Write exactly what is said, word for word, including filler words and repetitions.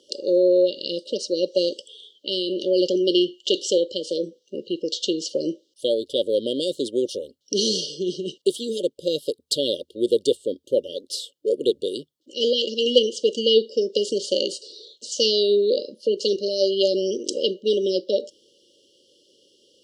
or a crossword book, um, or a little mini jigsaw puzzle for people to choose from. Very clever, and my mouth is watering. If you had a perfect tie-up with a different product, what would it be? I like having links with local businesses. So, for example, I um, in one of my books,